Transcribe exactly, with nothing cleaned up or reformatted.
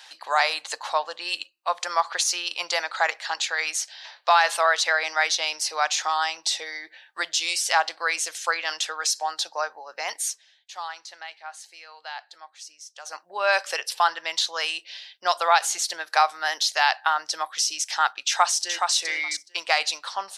degrade the quality of democracy in democratic countries by authoritarian regimes who are trying to reduce our degrees of freedom to respond to global events, trying to make us feel that democracy doesn't work, that it's fundamentally not the right system of government, that um, democracies can't be trusted, trusted to trusted. engage in conflict.